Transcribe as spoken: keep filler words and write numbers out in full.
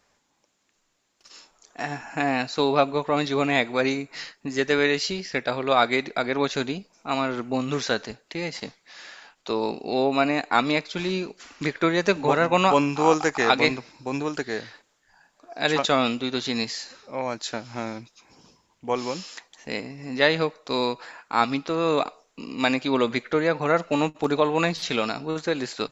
আহ, হ্যাঁ, সৌভাগ্যক্রমে জীবনে একবারই যেতে পেরেছি, সেটা হলো আগের আগের বছরই আমার বন্ধুর সাথে, ঠিক আছে। তো ও মানে আমি অ্যাকচুয়ালি ভিক্টোরিয়াতে ব- ঘোরার কোনো বন্ধু আ- বলতে কে? আগে, বন্ধু বন্ধু বলতে কে? আরে স- চয়ন, তুই তো চিনিস। ও আচ্ছা, হ্যাঁ, বল বল। সে যাই হোক, তো আমি তো মানে কি বলবো, ভিক্টোরিয়া ঘোরার কোনো পরিকল্পনাই ছিল না, বুঝতে পারলিস তো।